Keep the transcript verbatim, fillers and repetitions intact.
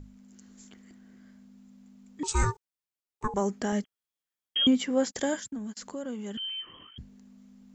поболтать. Ничего страшного, скоро вернусь.